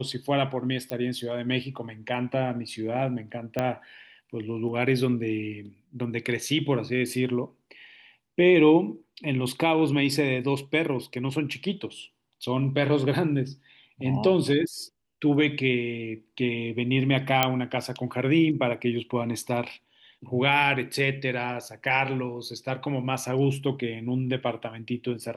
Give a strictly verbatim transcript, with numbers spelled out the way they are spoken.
si fuera por mí estaría en Ciudad de México. Me encanta mi ciudad, me encanta pues, los lugares donde, donde crecí, por así decirlo. Pero en Los Cabos me hice de dos perros que no son chiquitos, son perros grandes. No. Entonces tuve que, que venirme acá a una casa con jardín para que ellos puedan estar, jugar, etcétera, sacarlos, estar como más a gusto que en un departamentito encerrado.